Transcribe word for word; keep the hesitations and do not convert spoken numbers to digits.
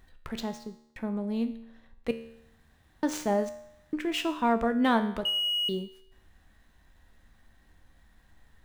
protested Tourmaline. The says country shall harbor none but thee.